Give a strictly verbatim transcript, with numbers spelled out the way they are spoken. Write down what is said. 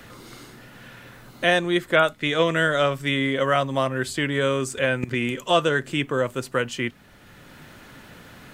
And we've got the owner of the Around the Monitor Studios and the other keeper of the spreadsheet.